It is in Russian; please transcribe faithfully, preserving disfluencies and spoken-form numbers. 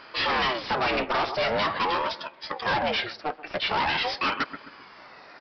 С собой не просто из необходимости. Сотрудничество за человечество.